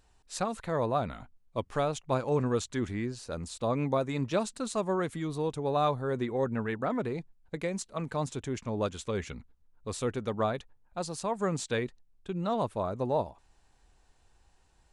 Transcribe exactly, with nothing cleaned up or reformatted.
South Carolina, oppressed by onerous duties and stung by the injustice of a refusal to allow her the ordinary remedy against unconstitutional legislation, asserted the right, as a sovereign state, to nullify the law.